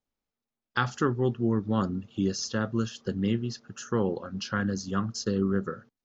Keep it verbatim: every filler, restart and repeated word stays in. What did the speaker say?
After World War One he established the Navy's patrol on China's Yangtze River.